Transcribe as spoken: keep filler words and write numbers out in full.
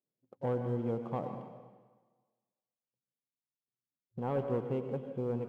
order your card. Now it will take us to an